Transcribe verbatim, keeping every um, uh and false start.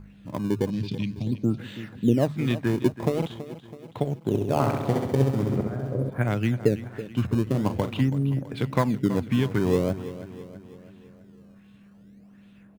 om det går med sin fremtid. Men også et, et kort, kort, ja, kort, her er Riga. Du spillede sammen med Joaquin, så kom det med fire perioder.